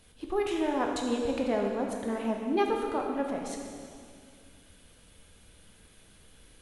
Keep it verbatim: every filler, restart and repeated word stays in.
He pointed her out to me in Piccadilly once, and I have never forgotten her face.